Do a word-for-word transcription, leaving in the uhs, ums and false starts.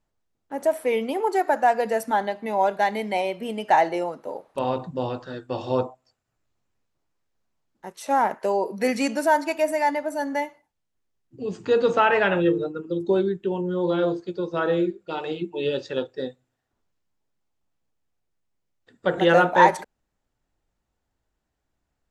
अच्छा, फिर नहीं मुझे पता अगर जस मानक ने और गाने नए भी निकाले हो तो। बहुत बहुत है, बहुत। अच्छा, तो दिलजीत दोसांझ के कैसे गाने पसंद है? उसके तो सारे गाने मुझे पसंद है, मतलब कोई भी टोन में होगा उसके तो सारे गाने ही मुझे अच्छे लगते हैं। पटियाला मतलब आज। पैग।